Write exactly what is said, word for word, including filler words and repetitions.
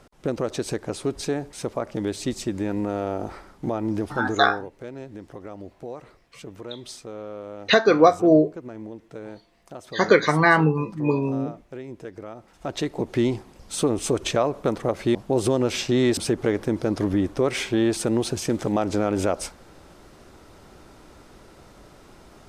Pentru aceste căsuțe se fac investiții din bani din fonduri europene, din programul P O R și vrem să ถ้าเกิดว่ากู cât mai multe astfel ถ้าเกิดครั้งหน้ามึงมึง reintegra acei copii social pentru a fi o zonă și să-i pregătim pentru viitor și să nu se simtă marginalizați.